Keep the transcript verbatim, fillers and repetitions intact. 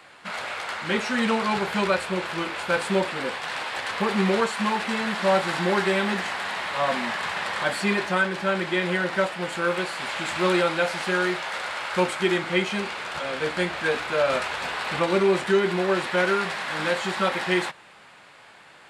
Make sure you don't overfill that smoke that smoke unit. Putting more smoke in causes more damage. Um, I've seen it time and time again here in customer service. It's just really unnecessary. Folks get impatient. Uh, they think that uh, if a little is good, more is better, and that's just not the case.